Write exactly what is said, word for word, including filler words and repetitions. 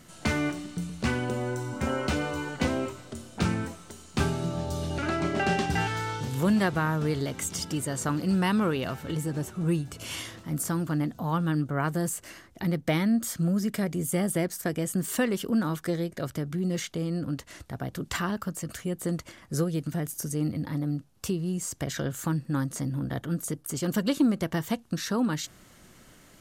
Wunderbar relaxed, dieser Song In Memory of Elizabeth Reed. Ein Song von den Allman Brothers. Eine Band, Musiker, die sehr selbstvergessen, völlig unaufgeregt auf der Bühne stehen und dabei total konzentriert sind. So jedenfalls zu sehen in einem T V-Special von neunzehnhundertsiebzig. Und verglichen mit der perfekten Showmaschine